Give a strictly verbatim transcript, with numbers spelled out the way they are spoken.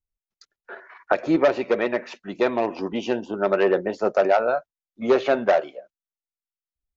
Aquí bàsicament expliquem els orígens d'una manera més detallada i llegendària.